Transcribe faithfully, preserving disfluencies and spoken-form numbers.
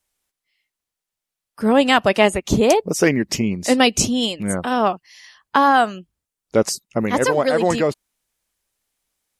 Growing up, like as a kid? Let's say in your teens. In my teens. Yeah. Oh. Um. That's, I mean, that's everyone, really everyone deep... goes.